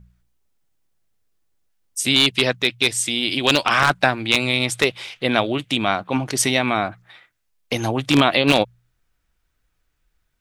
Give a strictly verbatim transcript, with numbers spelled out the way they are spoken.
Sí, fíjate que sí. Y bueno, ah, también en este, en la última, ¿cómo que se llama? En la última, eh, no.